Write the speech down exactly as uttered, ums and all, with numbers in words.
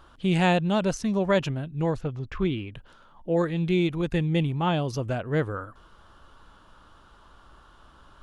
He had not a single regiment north of the Tweed, or indeed within many miles of that river.